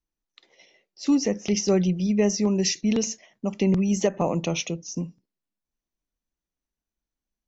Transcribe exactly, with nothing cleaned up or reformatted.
Zusätzlich soll die Wii-Version des Spieles noch den Wii Zapper unterstützen.